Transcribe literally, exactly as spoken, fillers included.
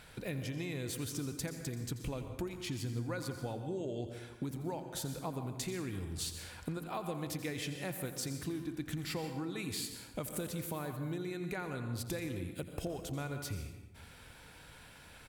But engineers were still attempting to plug breaches in the reservoir wall with rocks and other materials, and that other mitigation efforts included the controlled release of thirty-five million gallons daily at Port Manatee.